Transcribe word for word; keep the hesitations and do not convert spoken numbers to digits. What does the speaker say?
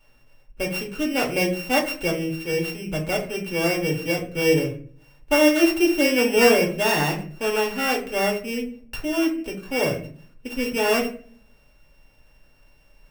but she could not make such demonstration but that her joy was yet greater. But I wish to say no more of that, for my heart draws me toward the court, which is now